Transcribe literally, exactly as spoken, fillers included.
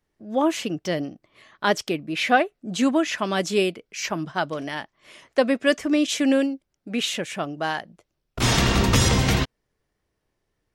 Washington. আজকের বিষয় যুব সমাজের সম্ভাবনা। তবে প্রথমেই শুনুন বিশ্ব সংবাদ।